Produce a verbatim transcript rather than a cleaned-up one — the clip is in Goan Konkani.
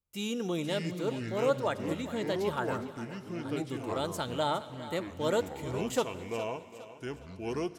तीन म्हयन्यां भितर परत वाडटलीं खंय ताचीं हाडां आनी दोतोरान सांगलां तें परत खेळूंक शकता.